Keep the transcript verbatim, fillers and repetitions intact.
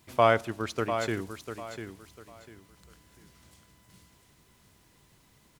five through verse thirty-two.